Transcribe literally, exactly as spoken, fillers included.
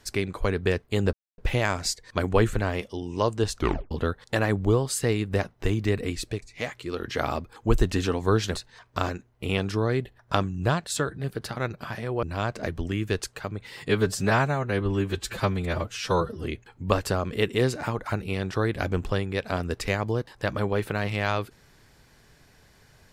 this game quite a bit in the past. My wife and I love this deck builder, and I will say that they did a spectacular job with the digital version on Android. I'm not certain if it's out on iOS or not. I believe it's coming. If it's not out, I believe it's coming out shortly. But um, it is out on Android. I've been playing it on the tablet that my wife and I have.